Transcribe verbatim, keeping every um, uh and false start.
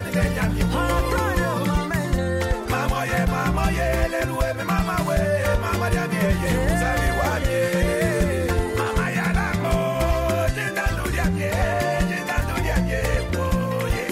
Mama ye, mama ye, le loué, mama we, mama ya ye, vous allez voir mama ya la mo, j'ai dans nous ya